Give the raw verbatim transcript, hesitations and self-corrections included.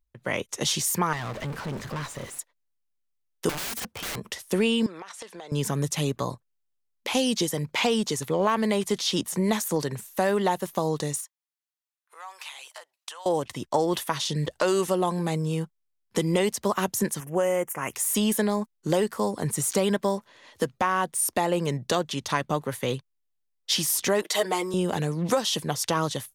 vibrate as she smiled and clinked glasses. The waiter plunked three massive menus on the table, pages and pages of laminated sheets nestled in faux leather folders. Ronke adored the old-fashioned, overlong menu, the notable absence of words like seasonal, local, and sustainable, the bad spelling and dodgy typography. She stroked her menu and a rush of nostalgia